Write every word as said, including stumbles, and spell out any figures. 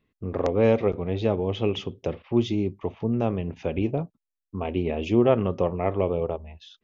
Robert reconeix llavors el subterfugi i, profundament ferida, Maria jura no tornar-lo a veure més.